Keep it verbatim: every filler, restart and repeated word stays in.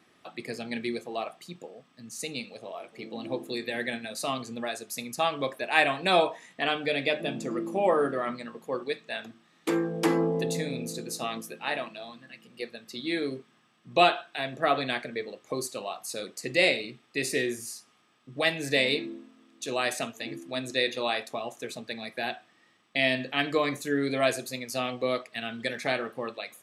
because I'm going to be with a lot of people and singing with a lot of people, and hopefully they're going to know songs in the Rise Up Singing Songbook that I don't know, and I'm going to get them to record, or I'm going to record with them the tunes to the songs that I don't know, and then I can give them to you, but I'm probably not going to be able to post a lot. So today, this is Wednesday, July something, Wednesday, July twelfth or something like that, and I'm going through the Rise Up Singing Songbook, and I'm going to try to record like